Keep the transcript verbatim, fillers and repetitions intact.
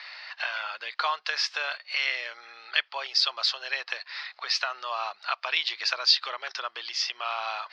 uh, del contest e, um, e poi insomma suonerete quest'anno a, a Parigi, che sarà sicuramente una bellissima